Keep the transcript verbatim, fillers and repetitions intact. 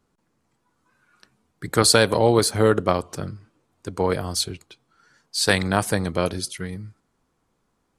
"Because I have always heard about them," the boy answered, saying nothing about his dream.